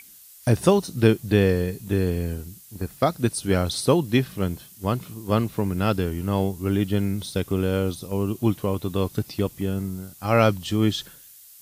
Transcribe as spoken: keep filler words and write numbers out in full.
I thought the the the the fact that we are so different one one from another, you know, religion, seculars, or ultra-Orthodox, Ethiopian, Arab, Jewish,